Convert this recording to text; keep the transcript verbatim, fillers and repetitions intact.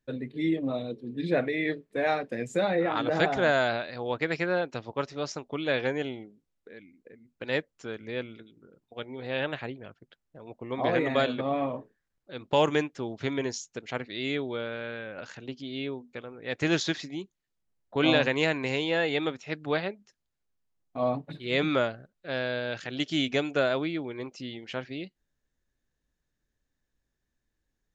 خليكيه ما ترديش عليه بتاع، تحسها هي على فكرة عندها. هو كده كده انت فكرت فيه اصلا، كل اغاني ال... ال- البنات اللي هي المغنيين هي اغاني حريمي على فكرة، يعني هم كلهم اه بيغنوا بقى يعني اه. الامباورمنت وفيمينست مش عارف ايه وخليكي ايه والكلام ده. يعني تيلر سويفت دي كل اه اغانيها ان هي يا اما بتحب واحد، اه يا اما آه خليكي جامدة قوي وان انتي مش عارف ايه.